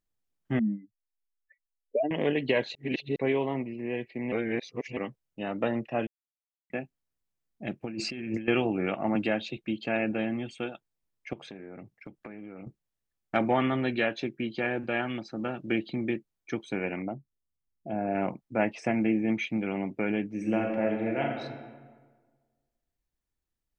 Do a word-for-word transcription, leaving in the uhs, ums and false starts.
Hımm. Ben öyle gerçek ilişki payı olan dizileri, filmleri seviyorum. Yani benim tercihim de, eee, polisiye dizileri oluyor ama gerçek bir hikâyeye dayanıyorsa çok seviyorum, çok bayılıyorum. Ya, bu anlamda gerçek bir hikâyeye dayanmasa da Breaking Bad çok severim ben. Eee, belki sen de izlemişsindir onu. Böyle diziler tercih eder misin?